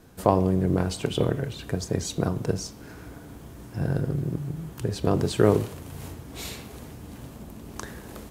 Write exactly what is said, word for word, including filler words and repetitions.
following their master's orders because they smelled this, um, they smelled this robe.